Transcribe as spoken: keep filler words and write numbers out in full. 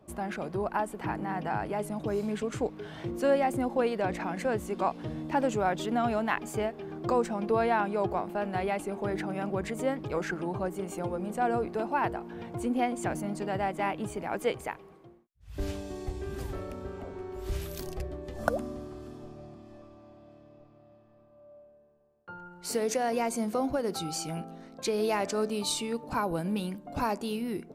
斯坦首都阿斯塔纳的亚信会议秘书处，作为亚信会议的常设机构，它的主要职能有哪些？构成多样又广泛的亚信会议成员国之间又是如何进行文明交流与对话的？今天小新就带大家一起了解一下。 随着亚信峰会的举行，这一亚洲地区跨文明、跨地域、